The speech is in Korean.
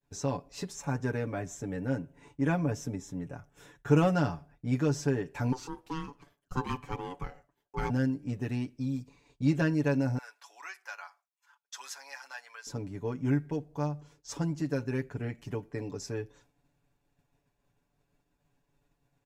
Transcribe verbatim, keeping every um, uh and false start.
그래서 십사 절의 말씀에는 이런 말씀이 있습니다. 그러나 이것을 당신께 고백하리이다. 많은 이들이 이 이단이라는 하나는 도를 따라 조상의 하나님을 섬기고 율법과 선지자들의 글을 기록된 것을